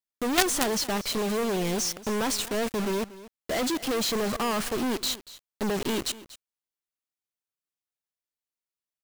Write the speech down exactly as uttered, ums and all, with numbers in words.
The real satisfaction of living is, and must forever be, the education of all for each, and of each